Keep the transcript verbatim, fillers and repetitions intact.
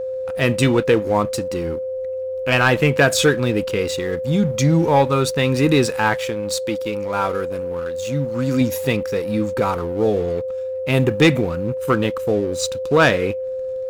and do what they want to do. And I think that's certainly the case here. If you do all those things, it is action speaking louder than words. You really think that you've got a role, and a big one, for Nick Foles to play.